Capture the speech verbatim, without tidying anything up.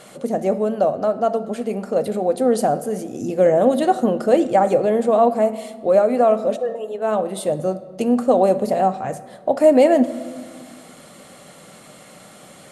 不想结婚的，那那都不是丁克，就是我就是想自己一个人，我觉得很可以呀。有的人说，OK，我要遇到了合适的另一半，我就选择丁克，我也不想要孩子，OK，没问题。